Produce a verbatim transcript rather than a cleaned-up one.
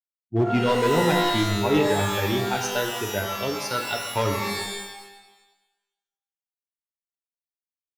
مدیرعاملان و تیم‌های رهبری هستند که در آن صنعت کار می‌کنند.